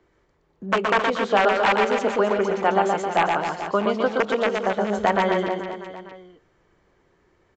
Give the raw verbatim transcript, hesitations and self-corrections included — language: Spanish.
De coches usados a veces se pueden presentar las estafas. Con estos coches las estafas están al